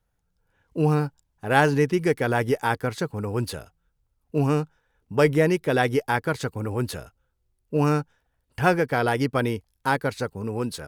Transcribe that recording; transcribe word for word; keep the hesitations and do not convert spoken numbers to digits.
उहाँ राजनीतिज्ञका लागि आकर्षक हुनुहुन्छ, उहाँ वैज्ञानिकका लागि आकर्षक हुनुहुन्छ, उहाँ ठगका लागि पनि आकर्षक हुनुहुन्छ।